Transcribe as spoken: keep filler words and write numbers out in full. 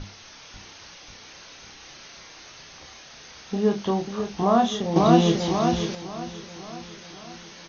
ютуб маша и медведь.